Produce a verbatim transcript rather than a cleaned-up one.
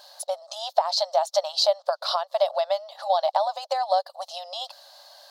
It's been the fashion destination for confident women who want to elevate their look with unique